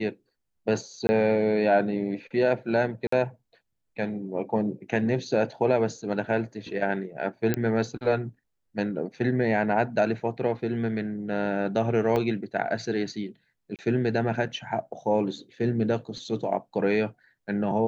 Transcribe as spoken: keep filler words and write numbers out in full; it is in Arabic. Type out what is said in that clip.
بس آه، يعني في افلام كده كان كان كان نفسي ادخلها بس ما دخلتش. يعني فيلم مثلا، من فيلم يعني عدى عليه فترة، فيلم من آه، ظهر راجل بتاع آسر ياسين. الفيلم ده ما خدش حقه خالص. الفيلم ده قصته عبقرية، ان هو